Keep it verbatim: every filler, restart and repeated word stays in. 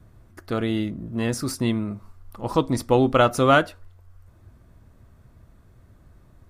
ktorí nie sú s ním ochotní spolupracovať.